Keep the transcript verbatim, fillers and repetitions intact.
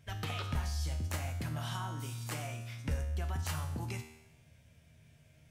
다시 시작돼, come a holiday. 느껴봐 천국의